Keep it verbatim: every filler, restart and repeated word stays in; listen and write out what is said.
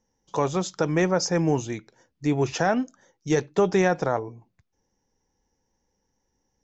coses també va ser músic, dibuixant i actor teatral.